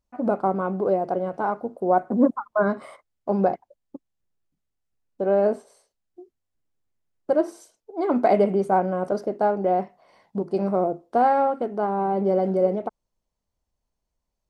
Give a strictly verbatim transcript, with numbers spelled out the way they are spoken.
Aku bakal mabuk ya, ternyata aku kuat sama ombak. Terus terus nyampe deh di sana. Terus kita udah booking hotel, kita jalan-jalannya